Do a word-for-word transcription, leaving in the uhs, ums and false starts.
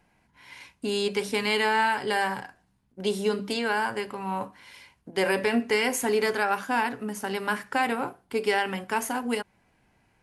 Y te genera la disyuntiva de como de repente salir a trabajar me sale más caro que quedarme en casa cuidando.